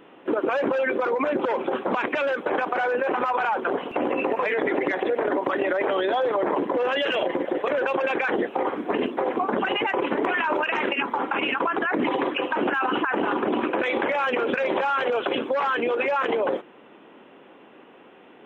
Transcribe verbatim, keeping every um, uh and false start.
¿Sabés cuál es el único argumento? Bajar la empresa para venderla más barata. ¿Hay notificaciones, compañero? ¿Hay novedades o no? Todavía no. Bueno, estamos en la calle. ¿Cuál es la situación laboral de los compañeros? ¿Cuánto hace que están trabajando? veinte años, treinta años, cinco años, diez años.